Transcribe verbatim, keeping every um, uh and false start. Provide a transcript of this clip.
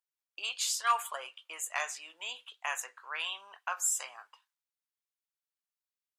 Each snowflake is as unique as a grain of sand.